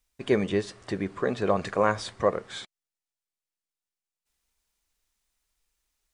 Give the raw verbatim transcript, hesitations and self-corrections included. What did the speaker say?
images to be printed onto glass products.